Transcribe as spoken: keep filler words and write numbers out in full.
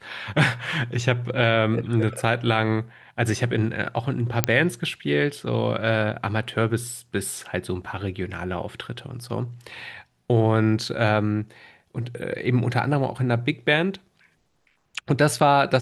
Ich habe ähm, eine Zeit lang, also ich habe in, äh, auch in ein paar Bands gespielt, so äh, Amateur bis, bis halt so ein paar regionale Auftritte und so. Und, ähm, und äh, eben unter anderem auch in einer Big Band. Und das war, das